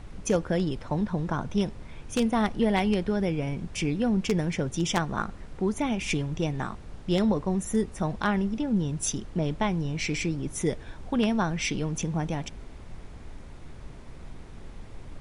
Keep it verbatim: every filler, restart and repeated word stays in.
就可以统统搞定。现在越来越多的人只用智能手机上网，不再使用电脑。连我公司从二零一六年起，每半年实施一次互联网使用情况调查。